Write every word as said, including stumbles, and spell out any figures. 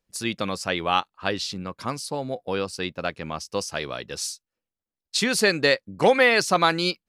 ツイートの際は配信の感想もお寄せいただけますと幸いです。抽選でごめいさまに